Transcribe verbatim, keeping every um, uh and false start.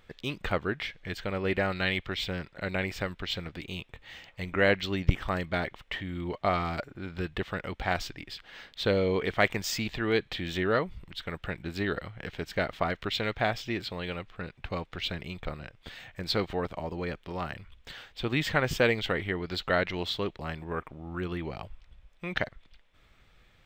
ink coverage, it's going to lay down ninety percent or ninety-seven percent of the ink and gradually decline back to uh, the different opacities. So if I can see through it to zero, it's going to print to zero. If it's got five percent opacity, it's only going to print twelve percent ink on it, and so forth all the way up the line. So these kind of settings right here with this gradual slope line work really well. Okay.